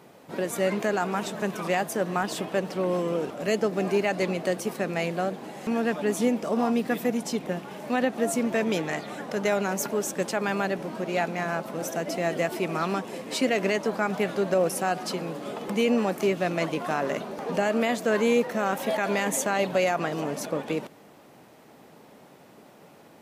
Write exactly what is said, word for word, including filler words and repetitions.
Prezentă la Marșul pentru Viață, Marșul pentru redobândirea demnității femeilor. Mă reprezint o mămică fericită, mă reprezint pe mine. Totdeauna am spus că cea mai mare bucurie a mea a fost aceea de a fi mamă și regretul că am pierdut două sarcini din motive medicale. Dar mi-aș dori ca fiica mea să aibă ea mai mulți copii.